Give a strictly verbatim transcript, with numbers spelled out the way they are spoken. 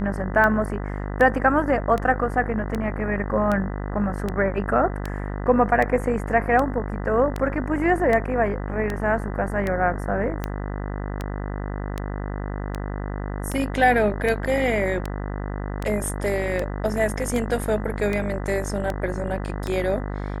nos sentamos y platicamos de otra cosa que no tenía que ver con como su breakup, como para que se distrajera un poquito, porque pues yo ya sabía que iba a regresar a su casa a llorar, ¿sabes? Sí, claro, creo que, este, o sea, es que siento feo porque obviamente es una persona que quiero